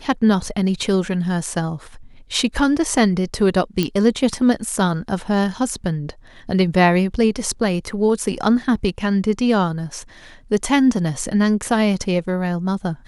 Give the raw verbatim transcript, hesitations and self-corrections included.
had not any children herself, she condescended to adopt the illegitimate son of her husband, and invariably displayed towards the unhappy Candidianus the tenderness and anxiety of a real mother.